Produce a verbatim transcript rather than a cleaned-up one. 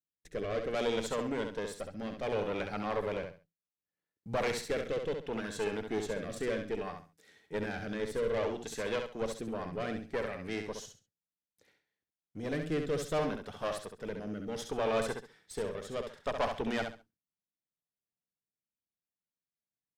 Pitkällä aikavälillä se on myönteistä maan taloudelle, hän arvelee. Baris kertoo tottuneensa jo nykyiseen asiaintilaan. Enää hän ei seuraa uutisia jatkuvasti, vaan vain kerran viikossa. Mielenkiintoista on, että haastattelemamme moskovalaiset seurasivat tapahtumia